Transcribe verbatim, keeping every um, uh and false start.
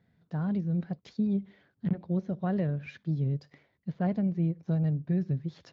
da die Sympathie eine große Rolle spielt. Es sei denn, Sie so einen Bösewicht